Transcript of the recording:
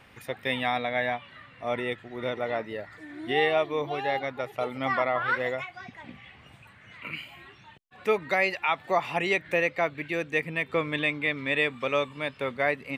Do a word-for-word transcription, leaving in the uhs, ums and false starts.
देख सकते हैं यहाँ लगाया और एक उधर लगा दिया। ये अब हो जाएगा दस साल में बड़ा हो जाएगा। तो गाइज आपको हर एक तरह का वीडियो देखने को मिलेंगे मेरे ब्लॉग में। तो गाइज